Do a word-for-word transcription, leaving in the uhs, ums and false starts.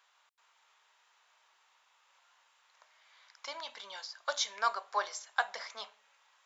ты мне принес очень много полис отдохни